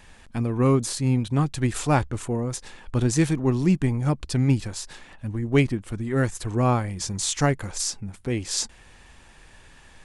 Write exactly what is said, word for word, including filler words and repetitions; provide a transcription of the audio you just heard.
and the road seemed not to be flat before us, but as if it were leaping up to meet us, and we waited for the earth to rise and strike us in the face.